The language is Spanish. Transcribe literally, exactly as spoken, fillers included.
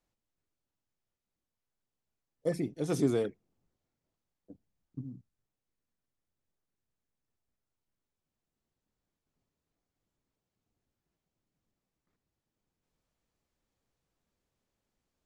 Eh, sí, ese sí es de él. Ujú.